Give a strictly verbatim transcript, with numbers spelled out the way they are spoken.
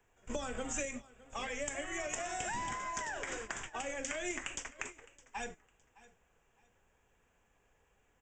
Come on, come sing. All right, yeah, here we go. Yeah. Are you guys ready? I